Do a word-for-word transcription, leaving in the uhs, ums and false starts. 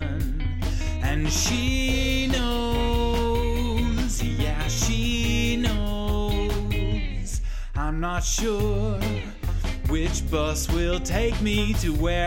And she knows, yeah, she knows. I'm not sure which bus will take me to where